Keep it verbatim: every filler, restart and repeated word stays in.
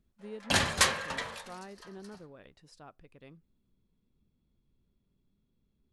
The administration tried in another way to stop picketing.